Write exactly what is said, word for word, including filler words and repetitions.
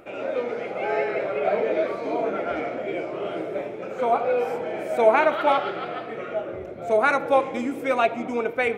So, so how the fuck? So how the fuck do you feel like you doing a favor